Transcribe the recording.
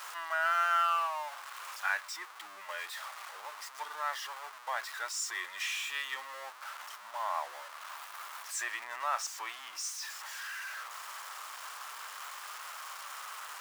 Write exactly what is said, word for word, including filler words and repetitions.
А ті думають, от вражого батька син, ще йому мало. Це він і нас поїсть.